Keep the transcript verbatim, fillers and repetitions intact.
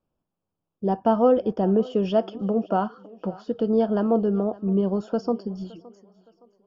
La parole est à Monsieur Jacques Bompard, pour soutenir l'amendement numéro soixante-dix-huit.